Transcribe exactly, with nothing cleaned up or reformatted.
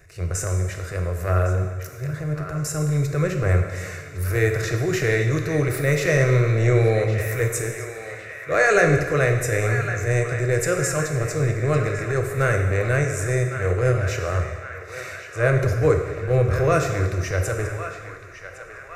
תקים בסאונדים שלכם, אבל אין לכם את אותם סאונדים להשתמש בהם. ותחשבו שיוטיוב לפני שהם נהיו מפלצת, לא היה להם את כל האמצעים, וכדי לייצר את הסאונד שהם רצו, ניגנו על גלגלי אופניים. בעיניי זה מעורר השראה. זה היה מתוך בוי, כמו הבכורה של יוטיוב שיצא בזה.